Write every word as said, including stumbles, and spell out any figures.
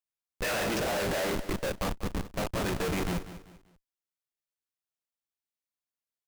Yang bisa hargai kita mampu dari